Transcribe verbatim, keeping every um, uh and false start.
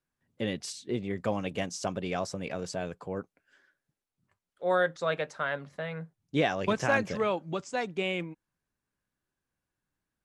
and it's and you're going against somebody else on the other side of the court. Or it's like a timed thing. Yeah, like what's a timed that drill? Thing. What's that game?